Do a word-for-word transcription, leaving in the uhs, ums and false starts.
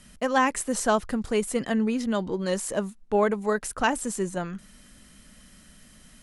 It lacks the self-complacent unreasonableness of Board of Works classicism.